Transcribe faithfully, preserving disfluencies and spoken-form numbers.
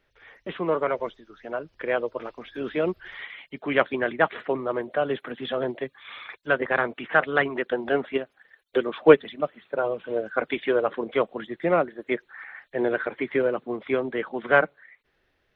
Es un órgano constitucional creado por la Constitución y cuya finalidad fundamental es precisamente la de garantizar la independencia de los jueces y magistrados en el ejercicio de la función jurisdiccional, es decir, en el ejercicio de la función de juzgar